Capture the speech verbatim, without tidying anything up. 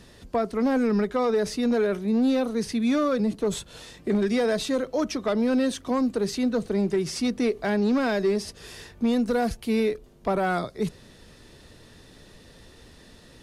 Patronal en el mercado de Hacienda La Rinier recibió en estos en el día de ayer ocho camiones con trescientos treinta y siete animales, mientras que para